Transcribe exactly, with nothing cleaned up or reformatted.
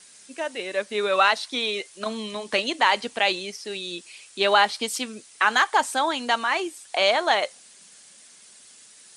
Brincadeira, viu? Eu acho que não, não tem idade para isso e, e eu acho que se a natação, ainda mais ela,